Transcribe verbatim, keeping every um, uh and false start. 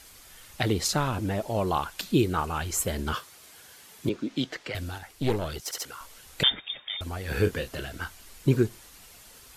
Eli saamme olla kiinalaisena niin kuin itkemään, iloitsemaan, käymään ja höpötelemään. Niin kuin